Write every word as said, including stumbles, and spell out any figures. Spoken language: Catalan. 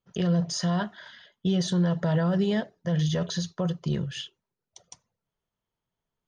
i l'atzar i és una paròdia dels jocs esportius.